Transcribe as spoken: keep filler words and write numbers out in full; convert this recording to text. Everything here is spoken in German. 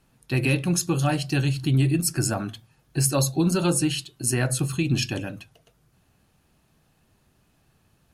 Der Geltungsbereich der Richtlinie insgesamt ist aus unserer Sicht sehr zufriedenstellend.